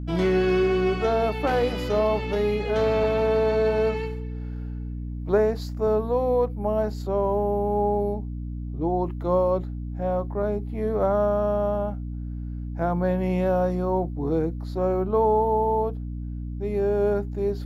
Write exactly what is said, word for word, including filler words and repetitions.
knew the face of the earth. Bless the Lord, my soul. Lord God, how great you are. How many are your works, O Lord? The earth is